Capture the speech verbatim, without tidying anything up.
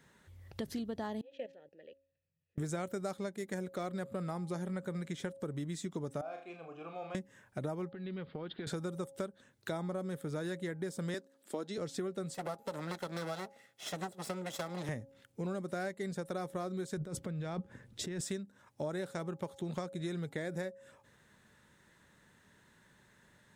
तफसील बता रहे हैं शहजाद मलिक। वजारत दाखिला के एक एहलकार ने अपना नाम जाहिर न करने की शर्त पर बीबीसी को बताया कि इन मुजरमों में रावलपिंडी में फौज के सदर दफ्तर, कामरा में फिजाइया के अड्डे समेत फौजी और सिविल तनसीबात पर हमले करने वाले शदीद पसंद भी शामिल हैं। उन्होंने बताया कि इन सत्रह अफराद में से दस पंजाब, छः सिंध और एक खैबर पख्तूनख्वा की जेल में कैद है